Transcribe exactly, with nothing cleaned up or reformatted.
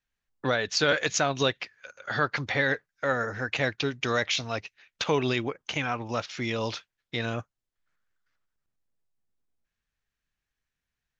Right. So it sounds like her compare or her character direction like totally w came out of left field, you know?